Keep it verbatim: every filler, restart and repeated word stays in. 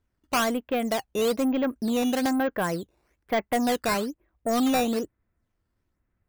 പാലിക്കേണ്ട ഏതെങ്കിലും നിയന്ത്രണങ്ങൾക്കായി, ചട്ടങ്ങൾക്കായി ഓൺലൈനിൽ